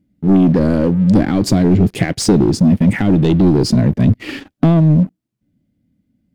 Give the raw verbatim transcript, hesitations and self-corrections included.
read uh, The Outsiders with Cap Cities, and I think, how did they do this and everything. Um,